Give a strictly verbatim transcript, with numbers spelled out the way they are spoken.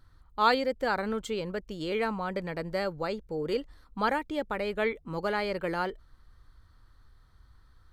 ஆயிரத்து அறுநூற்று எண்பத்தி ஏழாம் ஆண்டு நடந்த ஒய் போரில் மராட்டியப் படைகள் மொகலாயர்களால்